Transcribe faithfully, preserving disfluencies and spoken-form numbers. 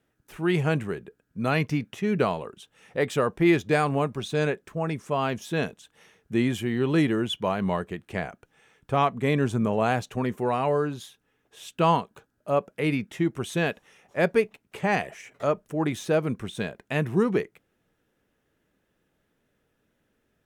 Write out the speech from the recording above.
three hundred ninety-two dollars. X R P is down one percent at twenty-five cents. These are your leaders by market cap. Top gainers in the last twenty-four hours, Stonk up eighty-two percent, Epic Cash up forty-seven percent, and Rubik